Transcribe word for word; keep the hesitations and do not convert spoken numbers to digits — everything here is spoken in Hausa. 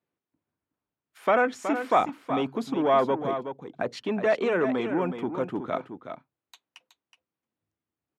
Farar siffa mai kusurwa bakwai a cikin da'irar mai ruwan toka-toka.